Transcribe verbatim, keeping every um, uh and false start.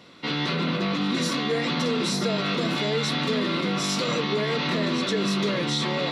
Used to wreck doing stuff, my face burning. Started wearing pants just to wear it short.